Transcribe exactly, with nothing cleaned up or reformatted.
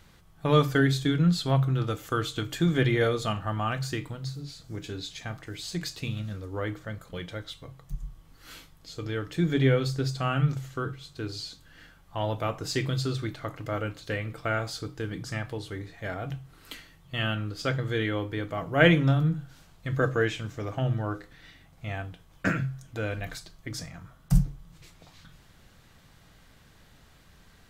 Hello theory students, welcome to the first of two videos on harmonic sequences, which is chapter sixteen in the Roig-Frankoli textbook. So there are two videos this time. The first is all about the sequences we talked about it today in class with the examples we had. And the second video will be about writing them in preparation for the homework and the next exam.